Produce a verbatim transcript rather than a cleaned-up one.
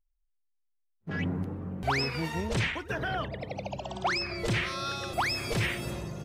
What the hell?